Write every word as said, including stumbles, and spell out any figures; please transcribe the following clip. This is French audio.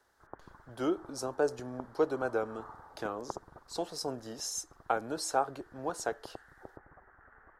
deux impasse du Bois de Madame, quinze, cent soixante-dix à Neussargues-Moissac